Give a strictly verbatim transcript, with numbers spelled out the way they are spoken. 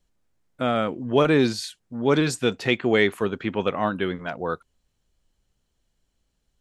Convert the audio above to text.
uh, what is what is the takeaway for the people that aren't doing that work?